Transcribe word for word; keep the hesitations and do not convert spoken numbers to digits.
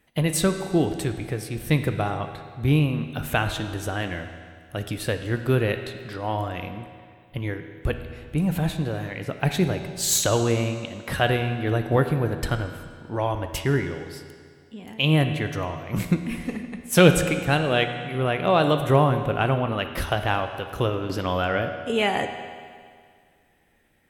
And it's so cool too, because you think about being a fashion designer, like you said, you're good at drawing and you're, but being a fashion designer is actually like sewing and cutting. You're like working with a ton of raw materials. Yeah. And you're drawing. So it's kind of like, you were like, oh, I love drawing, but I don't want to like cut out the clothes and all that, right? Yeah.